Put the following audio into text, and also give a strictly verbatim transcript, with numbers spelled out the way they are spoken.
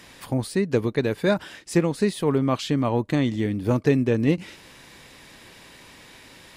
français d'avocat d'affaires s'est lancé sur le marché marocain il y a une vingtaine d'années.